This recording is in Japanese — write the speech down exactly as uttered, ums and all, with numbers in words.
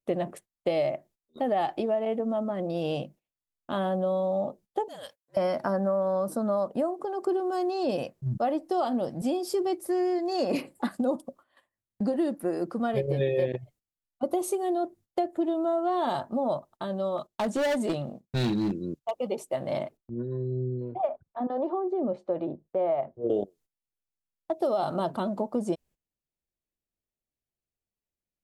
てなくて、ただ言われるままに、あのただね、あのその四駆の車に割とあの人種別にあのグループ組まれてて、えー、私が乗った車はもうあのアジア人だけでしたね。うんうんうん、であの日本人も一人いて、あとはまあ韓国人